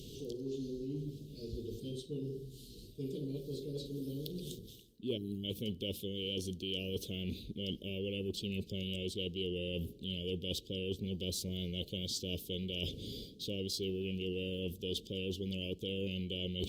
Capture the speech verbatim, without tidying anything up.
originally as a defenseman, thinking about those guys coming down? Yeah, I think definitely as a D all the time. When, uh, whatever team you're playing, you always got to be aware of, you know, their best players and their best line, that kind of stuff. And uh, so obviously we're going to be aware of those players when they're out there and uh, make